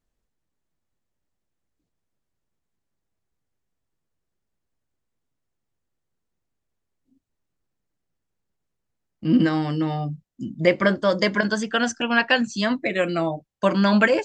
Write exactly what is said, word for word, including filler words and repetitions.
No, no. De pronto, de pronto sí conozco alguna canción, pero no. Por nombres,